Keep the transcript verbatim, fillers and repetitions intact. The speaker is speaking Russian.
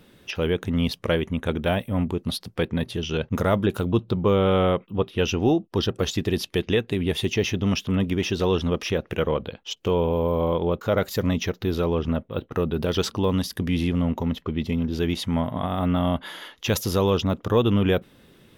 человека не исправить никогда, и он будет наступать на те же грабли, как будто бы вот я живу уже почти тридцать пять лет, и я все чаще думаю, что многие вещи заложены вообще от природы, что вот характерные черты заложены от природы, даже склонность к абьюзивному какому-нибудь поведению или зависимому, она часто заложена от природы, ну или от